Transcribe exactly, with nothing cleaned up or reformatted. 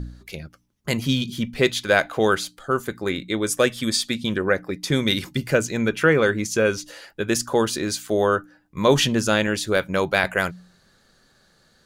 camp. And he he pitched that course perfectly. It was like he was speaking directly to me, because in the trailer, he says that this course is for motion designers who have no background.